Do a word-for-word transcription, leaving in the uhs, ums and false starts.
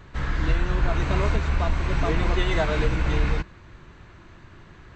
लेकिन वो कर लेता लो तो पाप को पाप नहीं चेंज कर रहा लेकिन